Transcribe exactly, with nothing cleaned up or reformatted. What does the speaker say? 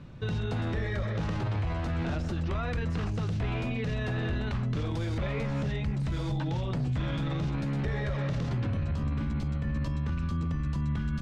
As the driver tests our speeding, but we're racing towards doom.